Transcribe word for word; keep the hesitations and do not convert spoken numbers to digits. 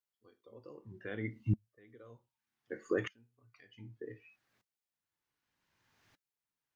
with total integ integral reflection for catching fish.